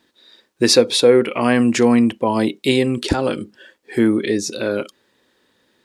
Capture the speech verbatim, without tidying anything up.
This episode I am joined by Ian Callum, who is a